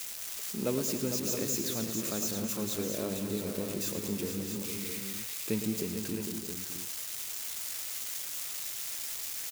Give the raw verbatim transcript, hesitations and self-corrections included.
Number sequence is S six one two five seven four zero L and date of birth is fourteen January twenty twenty-two.